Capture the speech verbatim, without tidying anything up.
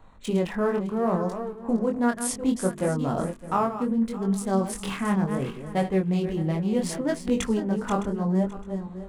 She had heard of girls who would not speak of their love, arguing to themselves cannily that there may be many a slip between the cup and the lip,